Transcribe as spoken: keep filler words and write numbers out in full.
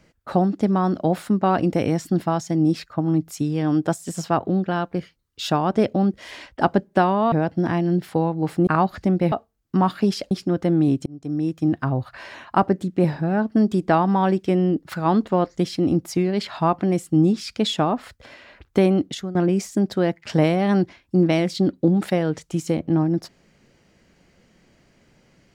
konnte man offenbar in der ersten Phase nicht kommunizieren. Und das, das war unglaublich schade. Und, aber da hörten einen Vorwurf, auch den Behörden, mache ich nicht nur den Medien, den Medien auch. Aber die Behörden, die damaligen Verantwortlichen in Zürich, haben es nicht geschafft, den Journalisten zu erklären, in welchem Umfeld diese neunundzwanzig